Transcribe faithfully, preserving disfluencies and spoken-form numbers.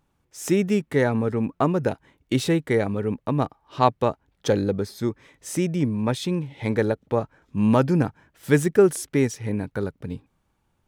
ꯁꯤ ꯗꯤ ꯀꯌꯥꯃꯔꯨꯝ ꯑꯃꯗ ꯏꯁꯩ ꯀꯌꯥꯃꯔꯨꯝ ꯑꯃ ꯍꯥꯞꯄ ꯆꯜꯂꯕꯁꯨ ꯁꯤ ꯗꯤ ꯃꯁꯤꯡ ꯍꯦꯟꯒꯠꯂꯛꯄ ꯃꯗꯨꯅ ꯐꯤꯖꯤꯀꯦꯜ ꯁ꯭ꯄꯦꯁ ꯍꯦꯟꯅ ꯀꯜꯂꯛꯄꯅꯤ꯫